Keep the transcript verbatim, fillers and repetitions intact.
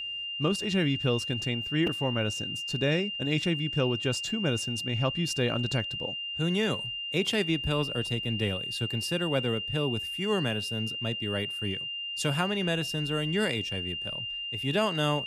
Most H I V pills contain three or four medicines. Today, an H I V pill with just two medicines may help you stay undetectable. Who knew? H I V pills are taken daily, so consider whether a pill with fewer medicines might be right for you. So how many medicines are in your H I V pill? If you don't know,